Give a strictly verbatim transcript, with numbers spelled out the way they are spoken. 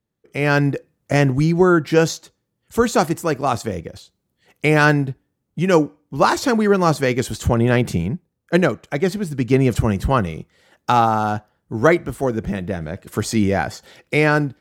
And and we were just, first off, it's like Las Vegas. And, you know, last time we were in Las Vegas was twenty nineteen. Or no, I guess it was the beginning of twenty twenty, uh, right before the pandemic for C E S. And